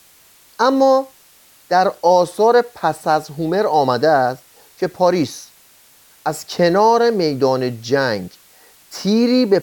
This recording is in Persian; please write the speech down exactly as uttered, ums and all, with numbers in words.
اما در آثار پس از هومر آمده است که پاریس از کنار میدان جنگ تیری به